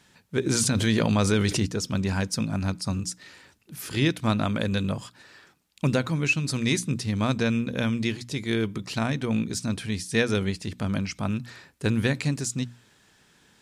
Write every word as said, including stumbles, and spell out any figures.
ist es natürlich auch mal sehr wichtig, dass man die Heizung anhat, sonst friert man am Ende noch. Und da kommen wir schon zum nächsten Thema, denn ähm, die richtige Bekleidung ist natürlich sehr, sehr wichtig beim Entspannen. Denn wer kennt es nicht?